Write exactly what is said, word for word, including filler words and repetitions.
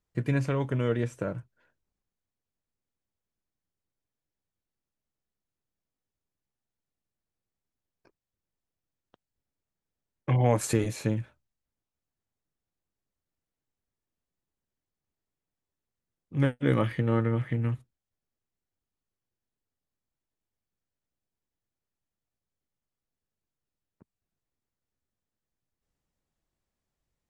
Que tienes algo que no debería estar. Oh, sí, sí. Me lo imagino, me lo imagino.